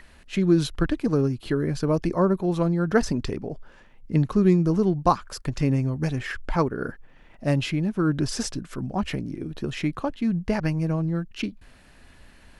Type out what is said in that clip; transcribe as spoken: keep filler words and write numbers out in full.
She was particularly curious about the articles on your dressing table, including the little box containing a reddish powder, and she never desisted from watching you till she caught you dabbing it on your cheek.